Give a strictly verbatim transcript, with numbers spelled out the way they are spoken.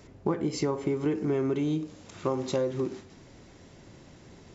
What is your favourite memory from childhood?